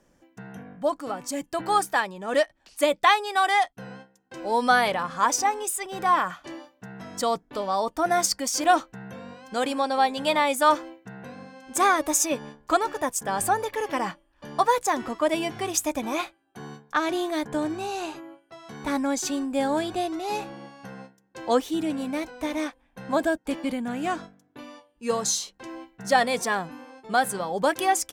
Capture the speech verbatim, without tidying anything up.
僕はジェットコースターに乗る。絶対に乗る。お前らはしゃぎすぎだ。ちょっとはおとなしくしろ。乗り物は逃げないぞ。じゃあ私この子たちと遊んでくるから、おばあちゃんここでゆっくりしててね。ありがとね。楽しんでおいでね。お昼になったら戻ってくるのよ。よし、じゃあ姉ちゃん、まずはお化け屋敷